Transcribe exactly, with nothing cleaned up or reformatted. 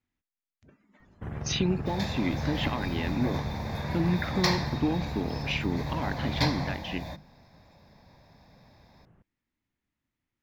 清光绪三十二年末，分科不多所属阿尔泰山一带之。